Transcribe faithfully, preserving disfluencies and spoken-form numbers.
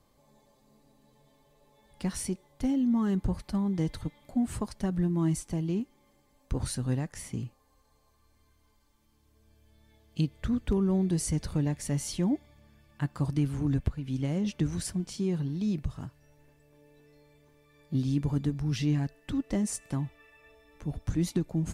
Car c'est tellement important d'être confortablement installé pour se relaxer. Et tout au long de cette relaxation, accordez-vous le privilège de vous sentir libre. Libre de bouger à tout instant pour plus de confort.